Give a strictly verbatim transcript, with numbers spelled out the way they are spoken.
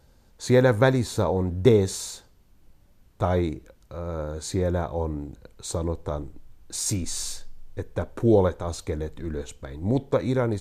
Siellä välissä on des tai äh, siellä on sanotaan sis, että puolet askeleet ylöspäin. Mutta Iranissa